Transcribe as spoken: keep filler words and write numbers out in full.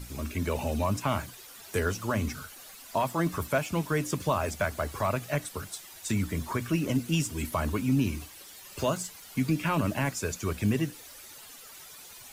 One can go home on time. There's Grainger, offering professional-grade supplies backed by product experts so you can quickly and easily find what you need. Plus, you can count on access to a committed...